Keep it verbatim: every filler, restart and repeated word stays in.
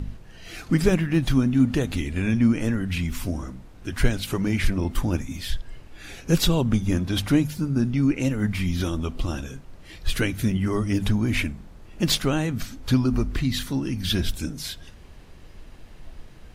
We've entered into a new decade and a new energy form, the transformational twenties. Let's all begin to strengthen the new energies on the planet, strengthen your intuition, and strive to live a peaceful existence.